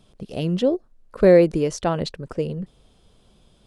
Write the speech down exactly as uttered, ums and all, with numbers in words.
The angel? Queried the astonished McLean.